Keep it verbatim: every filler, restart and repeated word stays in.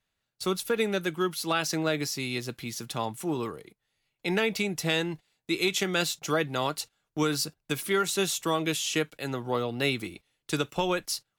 so it's fitting that the group's lasting legacy is a piece of tomfoolery. In nineteen ten, the H M S Dreadnought was the fiercest, strongest ship in the Royal Navy. To the poets,